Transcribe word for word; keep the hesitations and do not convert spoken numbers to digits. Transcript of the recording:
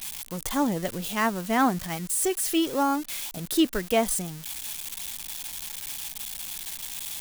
We'll tell her that we have a valentine six feet long and keep her guessing.